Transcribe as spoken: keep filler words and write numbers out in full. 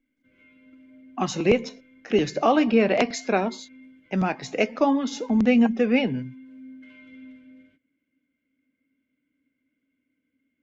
As lid krichst allegearre ekstra's en makst ek kans om dingen te winnen.